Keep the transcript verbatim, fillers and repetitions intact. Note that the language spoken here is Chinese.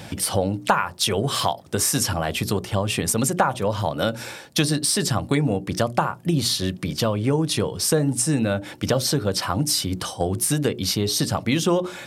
从大酒好的市场来去做挑选。什么是大酒好呢？就是市场规模比较大，历史比较悠久，甚至呢比较适合长期投资的一些市场。比如说